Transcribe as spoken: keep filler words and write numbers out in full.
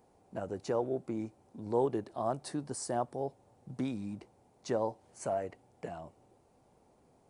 Now the gel will be loaded onto the sample bead, gel side down.